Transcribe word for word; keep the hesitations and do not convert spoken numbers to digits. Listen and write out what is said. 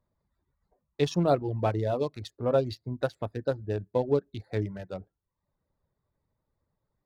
Es un álbum variado que explora distintas facetas del power y heavy metal.